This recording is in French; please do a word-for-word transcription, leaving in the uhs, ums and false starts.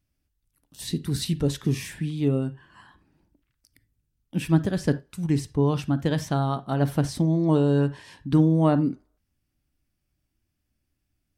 C'est aussi parce que je suis... Euh, je m'intéresse à tous les sports, je m'intéresse à, à la façon euh, dont... Euh,